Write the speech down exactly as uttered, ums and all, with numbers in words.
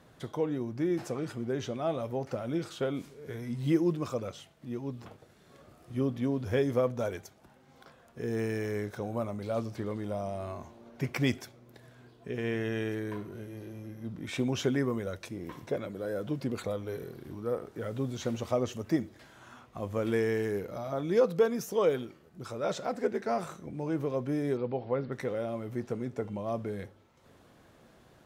שכל יהודי צריך מדי שנה לעבור תהליך של ייעוד מחדש. ייעוד, יוד, יוד, ה' ו' ד'. כמובן, המילה הזאת היא לא מילה תקנית. שימוש שלי במילה, כי כן, המילה יהדות היא בכלל, יהדות זה שם של אחד השבטים. אבל להיות בן ישראל מחדש, עד כדי כך, מורי ורבי, רב אורח וייסבקר היה מביא תמיד את הגמרא ב...